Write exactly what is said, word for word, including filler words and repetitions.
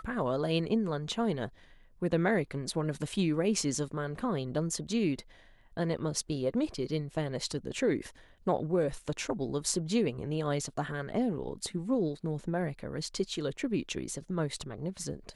power lay in inland China, with Americans one of the few races of mankind unsubdued, and it must be admitted, in fairness to the truth, not worth the trouble of subduing in the eyes of the Han Airlords who ruled North America as titular tributaries of the Most Magnificent.